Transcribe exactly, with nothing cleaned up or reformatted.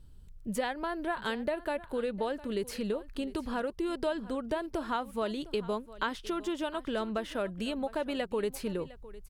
জার্মানরা undercut করে বল তুলেছিল, কিন্তু ভারতীয় দল দুর্দান্ত হাফ ভলি এবং আশ্চর্যজনক লম্বা শট দিয়ে মোকাবিলা করেছিল।